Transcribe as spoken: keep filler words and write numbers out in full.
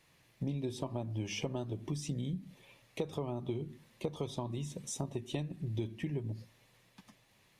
mille deux cent vingt-deux chemin de Poussigny, quatre-vingt-deux, quatre cent dix Saint-Étienne-de-Tullemont